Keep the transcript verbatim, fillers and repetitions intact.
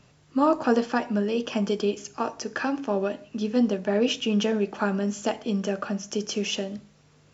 More qualified Malay candidates ought to come forward given the very stringent requirements set in the constitution